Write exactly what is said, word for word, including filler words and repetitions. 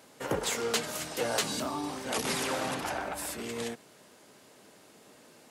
The truth, yeah, I know that we all have fear.